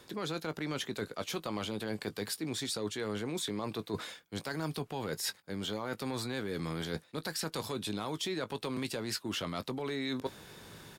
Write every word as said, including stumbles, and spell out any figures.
Ty máš zajtra príjmačky, tak a čo tam máš nejaké texty, musíš sa učiť, že musím, mám to tu, že tak nám to povedz. Viem, že ale ja to moc neviem, že no tak sa to choď naučiť a potom my ťa vyskúšame. A to boli